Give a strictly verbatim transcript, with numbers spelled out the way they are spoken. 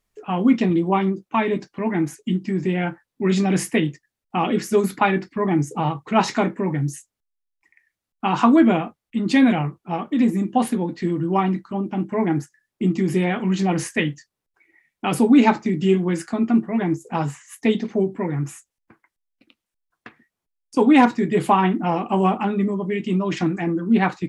uh, we can rewind pilot programs into their original state uh, if those pilot programs are classical programs. Uh, however, in general, uh, it is impossible to rewind quantum programs into their original state. Uh, so we have to deal with quantum programs as stateful programs. So we have to define uh, our unremovability notion, and we have to